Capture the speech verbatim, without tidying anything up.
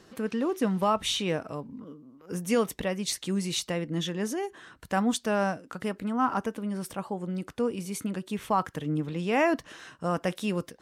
Вот людям вообще сделать периодически УЗИ щитовидной железы, потому что, как я поняла, от этого не застрахован никто, и здесь никакие факторы не влияют, такие вот